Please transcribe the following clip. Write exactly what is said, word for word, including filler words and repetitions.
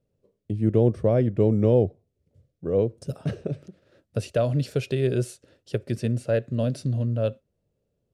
If you don't try, you don't know, bro. So. Was ich da auch nicht verstehe, ist, ich habe gesehen, seit neunzehnhundert